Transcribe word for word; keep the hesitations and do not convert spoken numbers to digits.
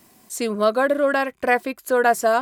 Sinhagad रोडार traffic चड आसा?